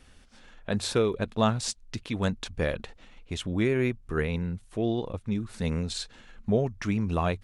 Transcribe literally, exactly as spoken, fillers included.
And so at last Dickie went to bed, his weary brain full of new things, more dreamlike